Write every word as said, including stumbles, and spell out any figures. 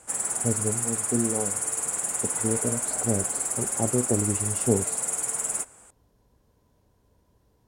Husband was Bill Lawrence, the creator of Scrubs and other television shows.